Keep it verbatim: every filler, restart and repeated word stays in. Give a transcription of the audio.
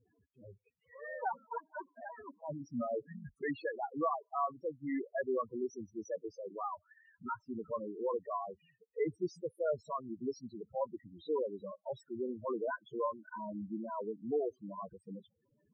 Thanks, Mo. Appreciate that. Right, um, thank you everyone for listening to this episode. Wow, Matthew McConaughey, what a guy. If this is the first time you've listened to the pod because you saw there was an Oscar-winning Hollywood actor on and you now want more from the High Definition